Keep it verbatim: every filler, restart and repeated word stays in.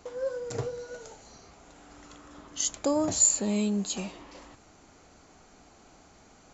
что с энди